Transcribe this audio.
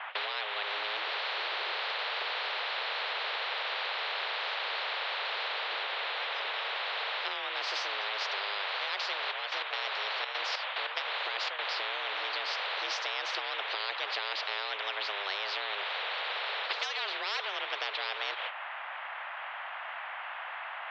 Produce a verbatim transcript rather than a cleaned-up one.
That's just a nice dog. He actually wasn't bad defense. We were getting pressured too, and he just, he stands tall in the pocket. Josh Allen delivers a laser, and I feel like I was robbed a little bit that drive, man.